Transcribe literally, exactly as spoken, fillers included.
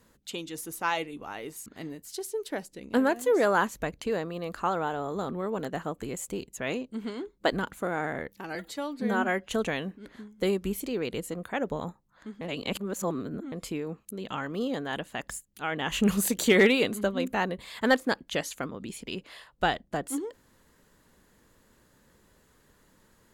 changes society-wise, and it's just interesting. And that's a real aspect too. I mean, in Colorado alone, we're one of the healthiest states, right? Mm-hmm. But not for our not our children. Not our children. Mm-mm. The obesity rate is incredible. Mm-hmm. I was mm-hmm. into the army, and that affects our national security and stuff mm-hmm. like that. And, and that's not just from obesity, but that's. Mm-hmm.